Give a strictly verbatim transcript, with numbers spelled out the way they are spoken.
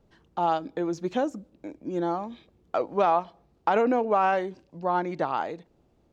Um, it was because, you know, uh, well, I don't know why Ronnie died.